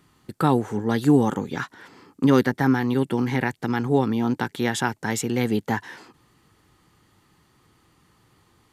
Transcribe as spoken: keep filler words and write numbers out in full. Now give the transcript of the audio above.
kauhulla juoruja, joita tämän jutun herättämän huomion takia saattaisi levitä